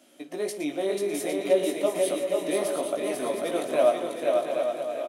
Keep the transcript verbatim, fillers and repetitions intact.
Tres niveles en calle Thompson, tres compañías de bomberos trabajan.